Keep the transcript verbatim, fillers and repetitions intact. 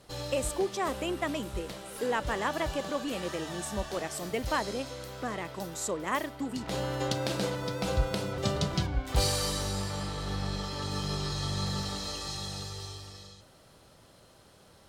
Escucha atentamente la palabra que proviene del mismo corazón del Padre para consolar tu vida.